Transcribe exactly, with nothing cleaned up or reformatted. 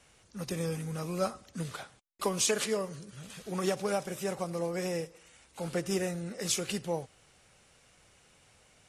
No he tenido ninguna duda, nunca. Con Sergio uno ya puede apreciar cuando lo ve competir en, en su equipo